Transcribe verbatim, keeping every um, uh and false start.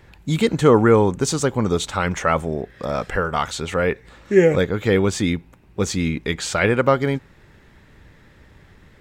you get into a real, this is like one of those time travel uh, paradoxes, right? Yeah. Like, okay, was he, was he excited about getting